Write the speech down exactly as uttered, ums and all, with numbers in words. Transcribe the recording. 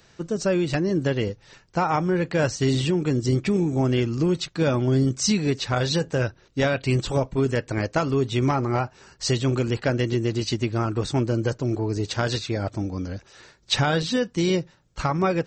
这在于现在的嘞，他阿美个是用跟人中国的逻辑个我们几个查实的也挺错不的，当然他逻辑嘛那个是用个历干的的的这地方罗松等的中国的查实去啊中国的查实的他们个。